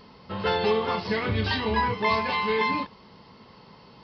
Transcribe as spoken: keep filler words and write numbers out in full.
Foi uma cena desse homem, pode acreditar.